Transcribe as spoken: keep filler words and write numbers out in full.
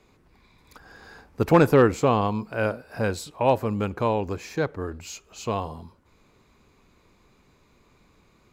The twenty-third Psalm uh, has often been called the Shepherd's Psalm.